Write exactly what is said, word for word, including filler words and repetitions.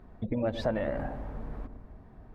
行きましたね。